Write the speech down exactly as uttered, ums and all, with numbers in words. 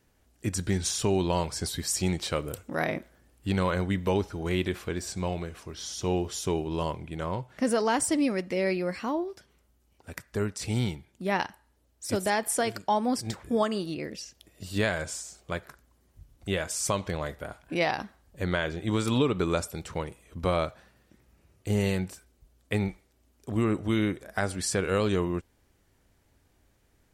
it's been so long since we've seen each other. Right. You know, and we both waited for this moment for so, so long, you know? Because the last time you were there, you were how old? Like thirteen. Yeah. So it's, that's like almost twenty years. Yes. Like, yeah, something like that. Yeah. Imagine. It was a little bit less than twenty. But, and, and we were, we were, as we said earlier, we were